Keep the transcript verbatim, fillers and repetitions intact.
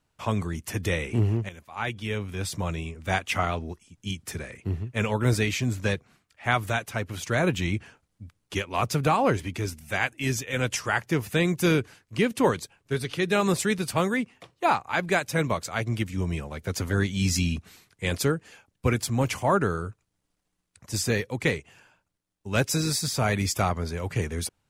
hungry today, mm-hmm. and if I give this money, that child will eat today. Mm-hmm. And organizations that have that type of strategy get lots of dollars because that is an attractive thing to give towards. There's a kid down the street that's hungry. Yeah, I've got ten bucks. I can give you a meal. Like, that's a very easy answer, but it's much harder to say, okay, let's as a society stop and say, okay, there's